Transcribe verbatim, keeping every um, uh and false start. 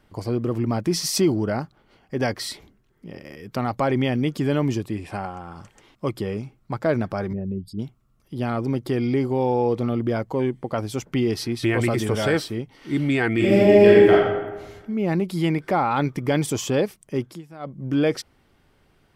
Θα τον προβληματίσει σίγουρα. Εντάξει. Ε, το να πάρει μια νίκη δεν νομίζω ότι θα. Οκ. Okay. Μακάρι να πάρει μια νίκη. Για να δούμε και λίγο τον Ολυμπιακό υποκαθεστώς πίεσης. Μια νίκη στο σεφ ή μια νίκη ε, γενικά. Μια νίκη γενικά. Αν την κάνει στο σεφ, εκεί θα μπλέξει